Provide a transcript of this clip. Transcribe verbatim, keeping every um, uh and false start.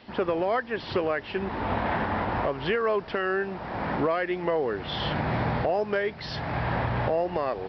To the largest selection of zero-turn riding mowers. All makes, all models.